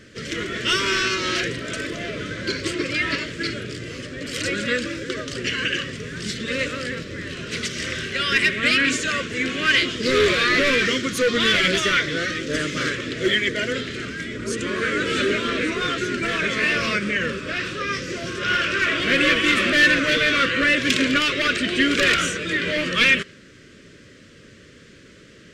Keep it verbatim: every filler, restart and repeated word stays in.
have baby soap. Do you want it? No, no, don't put soap in your eyes. Damn right. Are you any better? On here. Many of these men and women are brave and do not want to do this. I am